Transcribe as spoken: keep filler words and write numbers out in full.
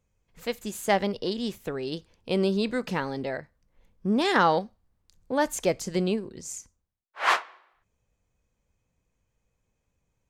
fifty-seven eighty-three in the Hebrew calendar. Now, let's get to the news.